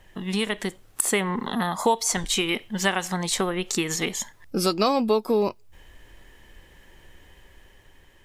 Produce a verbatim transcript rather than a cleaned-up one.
вірити цим хлопцям, чи зараз вони чоловіки, звісно. З одного боку,